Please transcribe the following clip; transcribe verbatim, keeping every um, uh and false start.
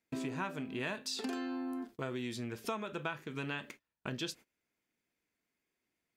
If you haven't yet, where we're using the thumb at the back of the neck and just